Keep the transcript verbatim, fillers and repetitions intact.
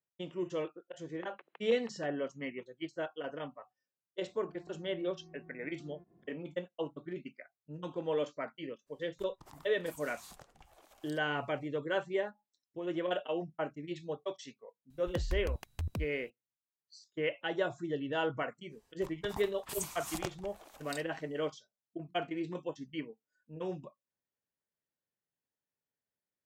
Incluso la sociedad piensa en los medios. Aquí está la trampa. Es porque estos medios, el periodismo, permiten autocrítica, no como los partidos. Pues esto debe mejorarse. La partidocracia puede llevar a un partidismo tóxico. Yo deseo que, que haya fidelidad al partido. Es decir, yo entiendo un partidismo de manera generosa, un partidismo positivo, no un...